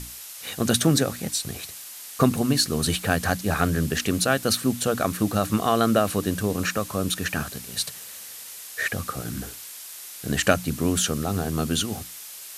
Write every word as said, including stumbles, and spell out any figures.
Und das tun sie auch jetzt nicht. Kompromisslosigkeit hat ihr Handeln bestimmt, seit das Flugzeug am Flughafen Arlanda vor den Toren Stockholms gestartet ist. Stockholm. Eine Stadt, die Bruce schon lange einmal besuchen